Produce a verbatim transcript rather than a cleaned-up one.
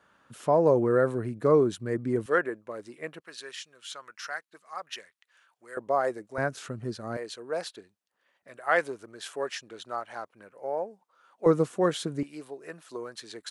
Follow wherever he goes may be averted by the interposition of some attractive object, whereby the glance from his eye is arrested, and either the misfortune does not happen at all, or the force of the evil influence is